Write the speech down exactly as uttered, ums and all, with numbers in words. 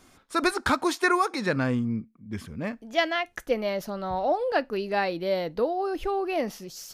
それ別に隠してるわけじゃないんですよね。じゃなくてね、その音楽以外でどう表現 し,